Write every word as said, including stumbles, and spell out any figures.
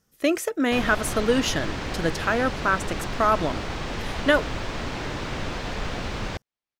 thinks it may have a solution to the tire plastics problem. Now,